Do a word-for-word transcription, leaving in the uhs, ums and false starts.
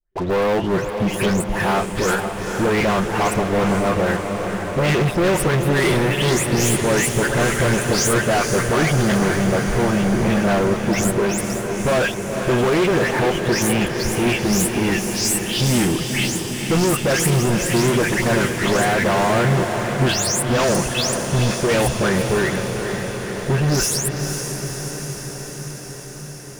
The world with different paths were laid on top of one another. And in Fatal Frame three, it initially seemed like the Pentatonic preferred that for breaking and moving by pulling in and out of repeatedly. But the way that it helps the game's pacing is huge. Some of the sections in two that can kind of drag on just don't in Fatal Frame three. Which is